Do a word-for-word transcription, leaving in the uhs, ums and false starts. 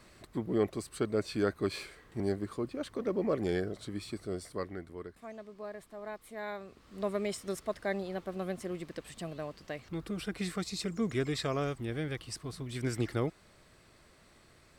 próbują to sprzedać i jakoś nie wychodzi, a szkoda, bo marnieje. Oczywiście to jest ładny dworek. Fajna by była restauracja, nowe miejsce do spotkań i na pewno więcej ludzi by to przyciągnęło tutaj. No tu już jakiś właściciel był kiedyś, ale nie wiem w jaki sposób dziwny zniknął.